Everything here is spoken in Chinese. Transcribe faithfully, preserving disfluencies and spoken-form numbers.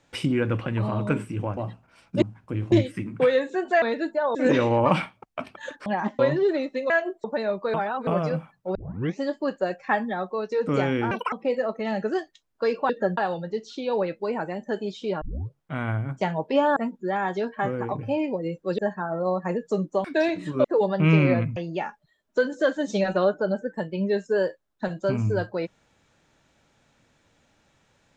P 人的朋友反而更喜欢你鬼混型。我也是这样，我也是这样，我是有哦。我也是去旅行，跟我朋友规划，然后我就、啊、我是负责看，然后过后就讲啊 ，OK 就 OK 这样。可是规划等待我们就去哦，我也不会好像特地去啊。嗯，讲我不要这样子啊，就他 OK， 我我觉得好咯，还是尊重。对，我们给人哎呀，真实的事情的时候，真的是肯定就是很真实的规划。嗯